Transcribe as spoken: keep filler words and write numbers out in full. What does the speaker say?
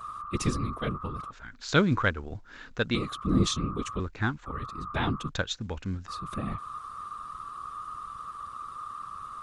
It is an incredible little fact, so incredible that the explanation which will account for it is bound to touch the bottom of this affair.